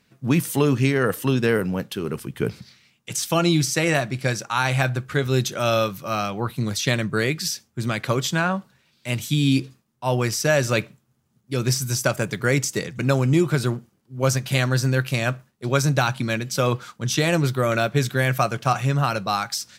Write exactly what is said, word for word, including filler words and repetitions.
We flew here or flew there and went to it if we could. It's funny you say that because I have the privilege of uh, working with Shannon Briggs, who's my coach now. And he always says, like, yo, this is the stuff that the greats did. But no one knew because there wasn't cameras in their camp. It wasn't documented. So when Shannon was growing up, his grandfather taught him how to box.